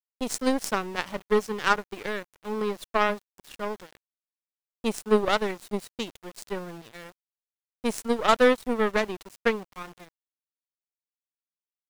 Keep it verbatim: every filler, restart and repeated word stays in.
He slew some that had risen out of the earth only as far as the shoulder. He slew others whose feet were still in the earth. He slew others who were ready to spring upon him.